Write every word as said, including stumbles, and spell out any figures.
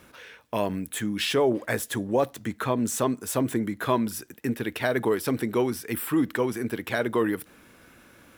um, to show as to what becomes some something becomes into the category, something goes, a fruit goes into the category of